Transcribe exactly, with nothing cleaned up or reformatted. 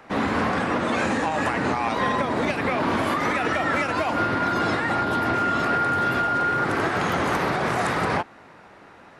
Oh my God. We gotta go. We gotta go. We gotta go. We gotta go.